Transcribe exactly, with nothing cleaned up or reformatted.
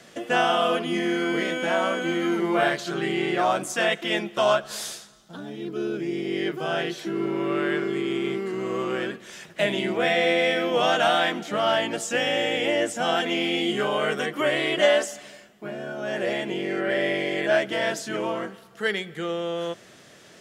Without you, without you, actually on second thought, I believe I surely could. Anyway, what I'm trying to say is, honey, you're the greatest. Well, at any rate, I guess you're pretty good.